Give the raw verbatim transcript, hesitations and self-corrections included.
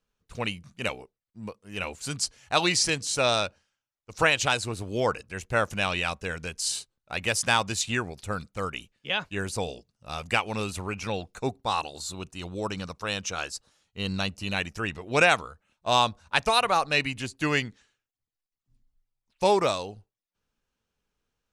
twenty, you know, you know, since at least since uh, the franchise was awarded. There's paraphernalia out there that's, I guess now this year will turn thirty yeah. years old. Uh, I've got one of those original Coke bottles with the awarding of the franchise in nineteen ninety-three, but whatever. Um, I thought about maybe just doing photo